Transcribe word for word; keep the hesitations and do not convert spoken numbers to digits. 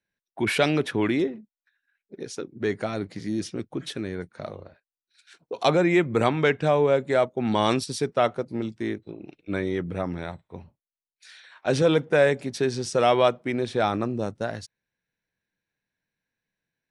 कुसंग छोड़िए, ये सब बेकार की चीज, इसमें कुछ नहीं रखा हुआ है। तो अगर ये भ्रम बैठा हुआ है कि आपको मांस से ताकत मिलती है, तो नहीं, ये भ्रम है। आपको ऐसा लगता है कि जैसे शराब पीने से आनंद आता है,